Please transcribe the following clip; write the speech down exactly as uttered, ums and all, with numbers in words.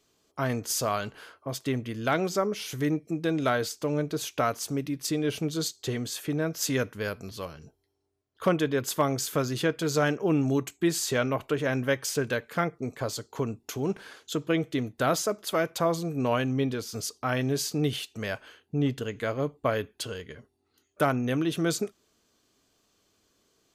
einzahlen, aus dem die langsam schwindenden Leistungen des staatsmedizinischen Systems finanziert werden sollen. Konnte der Zwangsversicherte seinen Unmut bisher noch durch einen Wechsel der Krankenkasse kundtun, so bringt ihm das ab zweitausendneun mindestens eines nicht mehr: niedrigere Beiträge. Dann nämlich müssen